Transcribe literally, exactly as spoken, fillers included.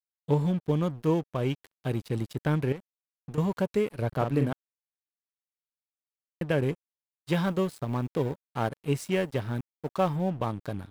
ᱚᱦᱳᱢ ᱯᱚᱱᱚᱛ ᱫᱚ ᱯᱟᱭᱤᱠ ᱟᱹᱨᱤᱪᱟᱹᱞᱤ ᱪᱮᱛᱟᱱ ᱨᱮ ᱫᱚᱦᱚ ᱠᱟᱛᱮ ᱨᱟᱠᱟᱵ ᱞᱮᱱᱟ ᱫᱟᱲᱮ, ᱡᱟᱦᱟᱸ ᱫᱚ ᱥᱟᱢᱚᱱᱛᱚ ᱟᱨ ᱮᱥᱤᱭᱟ ᱡᱟᱦᱟᱱ ᱚᱠᱟ ᱦᱚᱸ ᱵᱟᱝ ᱠᱟᱱᱟ ᱾